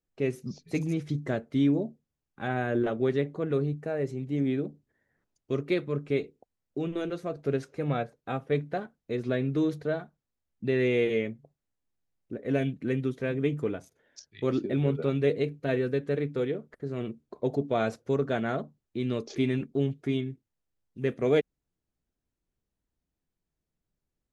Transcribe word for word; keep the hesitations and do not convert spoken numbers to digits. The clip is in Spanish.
que es significativo a la huella ecológica de ese individuo. ¿Por qué? Porque uno de los factores que más afecta es la industria de la, la- la industria agrícola, Sí, por sí, el es verdad. montón de hectáreas de territorio que son ocupadas por ganado y no Sí. tienen un fin de provecho.